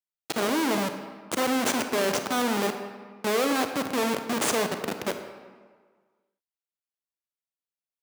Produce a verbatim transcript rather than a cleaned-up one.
Parliament, no one application service.